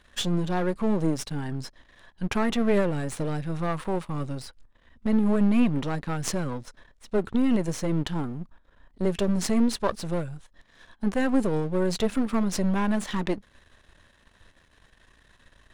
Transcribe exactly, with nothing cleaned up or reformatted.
that I recall these times, and try to realize the life of our forefathers, men who were named like ourselves, spoke nearly the same tongue, lived on the same spots of earth, and therewithal were as different from us in manners, habits,